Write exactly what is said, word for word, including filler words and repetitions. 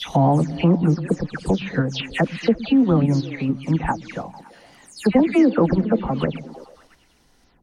Hall of Saint Luke's Episcopal Church at fifteen William Street in Catskill. This entry is open to the public